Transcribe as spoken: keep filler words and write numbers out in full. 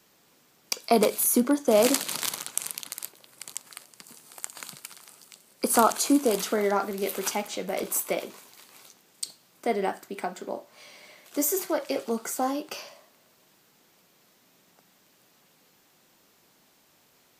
and it's super thin. It's not too thin to where you're not going to get protection, but it's thin. Thin enough to be comfortable. This is what it looks like.